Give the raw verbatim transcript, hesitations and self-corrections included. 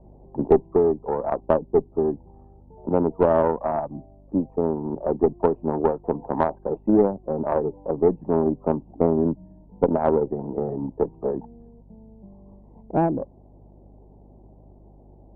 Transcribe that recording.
in Pittsburgh or outside Pittsburgh. And then as well, um, featuring a good portion of work from Tomas Garcia, an artist originally from Spain, but now living in Pittsburgh. Um,